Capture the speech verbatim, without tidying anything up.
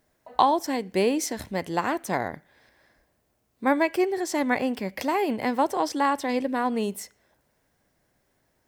altijd bezig met later. Maar mijn kinderen zijn maar één keer klein. En wat als later helemaal niet